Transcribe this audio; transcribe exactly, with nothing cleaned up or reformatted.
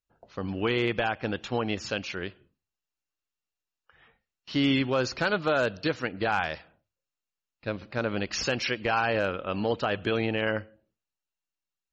from way back in the twentieth century. He was kind of a different guy, kind of, kind of an eccentric guy, a, a multi-billionaire.